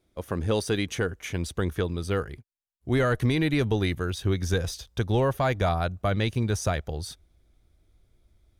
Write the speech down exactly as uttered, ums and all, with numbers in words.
from Hill City Church in Springfield, Missouri. We are a community of believers who exist to glorify God by making disciples